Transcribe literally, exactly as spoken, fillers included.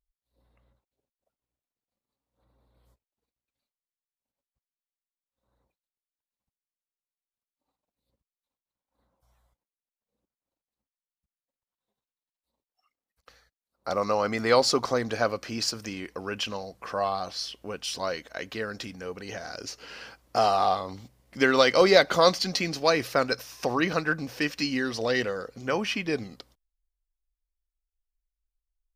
I don't know. I mean, they also claim to have a piece of the original cross, which, like, I guarantee nobody has. Um, they're like, oh yeah, Constantine's wife found it three hundred fifty years later. No, she didn't.